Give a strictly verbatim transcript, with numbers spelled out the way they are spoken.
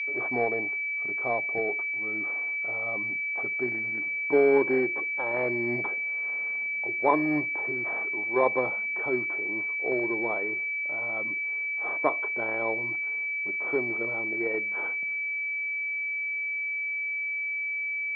this morning for the carport roof um, to be boarded and a one-piece rubber coating all the way, um, stuck down with trims around the edge.